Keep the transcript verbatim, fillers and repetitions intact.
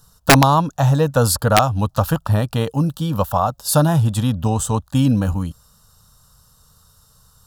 تمام اہلِ تذکرہ متفق ہیں کہ ان کی وفات سنہ ہجری دو سو تین میں ہوئی۔